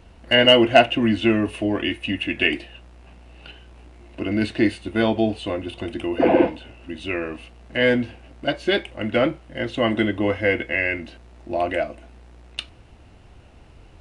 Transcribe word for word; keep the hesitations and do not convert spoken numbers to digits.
and I would have to reserve for a future date. But in this case it's available, so I'm just going to go ahead and reserve. And that's it, I'm done. And so I'm going to go ahead and log out.